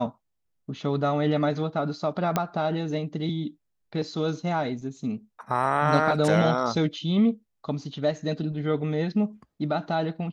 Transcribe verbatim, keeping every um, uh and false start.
O showdown ele é mais voltado só para batalhas entre pessoas reais, assim. Então Ah, cada um monta o tá. seu time, como se estivesse dentro do jogo mesmo, e batalha com